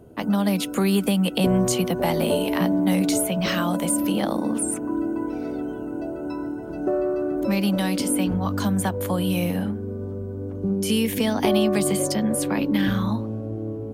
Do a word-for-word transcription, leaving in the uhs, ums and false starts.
Acknowledge breathing into the belly and noticing how this feels. Really noticing what comes up for you. Do you feel any resistance right now?